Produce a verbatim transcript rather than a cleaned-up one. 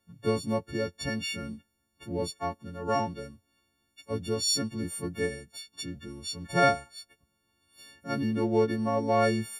does not pay attention to what's happening around them, or just simply forget to do some tasks. And you know what, in my life,